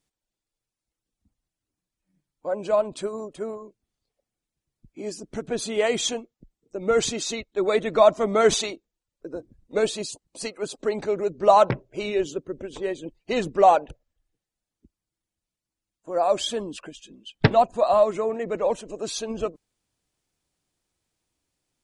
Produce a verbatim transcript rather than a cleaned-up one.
First John two, two. He is the propitiation, the mercy seat, the way to God for mercy. The mercy seat was sprinkled with blood. He is the propitiation. His blood. For our sins, Christians. Not for ours only, but also for the sins of